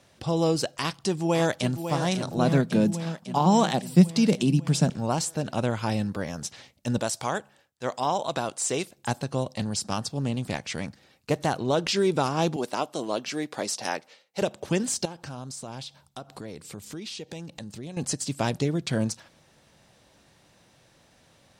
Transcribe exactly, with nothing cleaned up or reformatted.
polos, activewear, and fine leather goods, all at fifty to eighty percent less than other high-end brands. And the best part? They're all about safe, ethical, and responsible manufacturing. Get that luxury vibe without the luxury price tag. Hit up quince.com slash upgrade for free shipping and three sixty-five day returns.